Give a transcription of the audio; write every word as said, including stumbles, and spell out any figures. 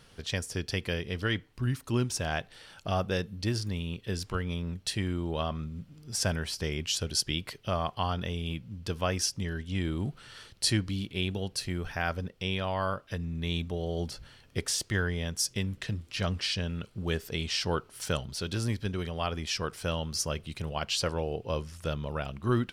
a chance to take a, a very brief glimpse at uh, that Disney is bringing to um, center stage, so to speak, uh, on a device near you to be able to have an A R-enabled experience in conjunction with a short film. So Disney's been doing a lot of these short films, like you can watch several of them around Groot